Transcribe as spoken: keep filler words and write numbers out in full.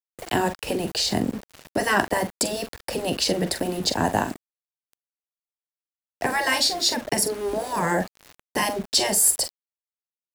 without connection, without that deep connection between each other. A relationship is more than just